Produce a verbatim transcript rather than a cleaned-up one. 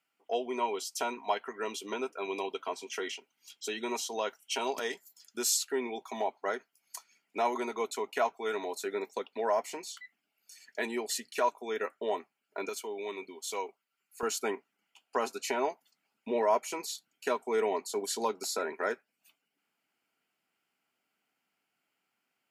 All we know is ten micrograms a minute, and we know the concentration. So you're going to select channel A. This screen will come up, right? Now we're going to go to a calculator mode. So you're going to click more options, and you'll see calculator on, and that's what we want to do. So first thing, press the channel, more options, calculator on. So we select the setting, right?